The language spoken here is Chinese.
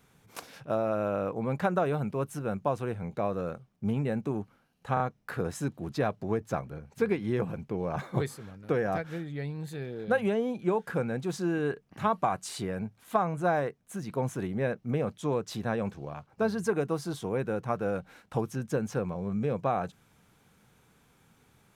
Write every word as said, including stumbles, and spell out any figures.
呃，我们看到有很多资本报酬率很高的，明年度它可是股价不会涨的，这个也有很多啊。为什么呢？对啊，它的原因是那原因有可能就是他把钱放在自己公司里面，没有做其他用途啊。但是这个都是所谓的他的投资政策嘛，我们没有办法。